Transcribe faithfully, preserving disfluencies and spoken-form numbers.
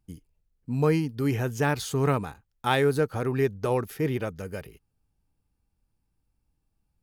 मई दुई हजार सोह्रमा आयोजकहरूले दौड फेरि रद्द गरे।